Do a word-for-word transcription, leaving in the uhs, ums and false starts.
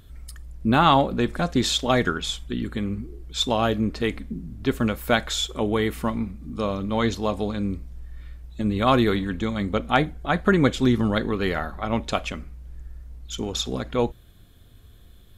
Now they've got these sliders that you can slide and take different effects away from the noise level in in the audio you're doing, but I, I pretty much leave them right where they are. I don't touch them. So we'll select OK.